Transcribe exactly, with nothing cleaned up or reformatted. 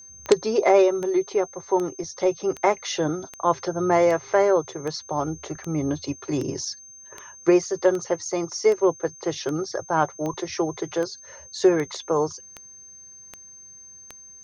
The D A in Maluti-Apofung is taking action after the mayor failed to respond to community pleas. Residents have sent several petitions about water shortages, sewage spills,